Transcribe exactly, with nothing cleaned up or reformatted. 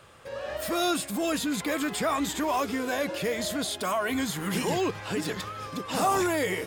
First voices get a chance to argue their case for starring as usual. Hurry!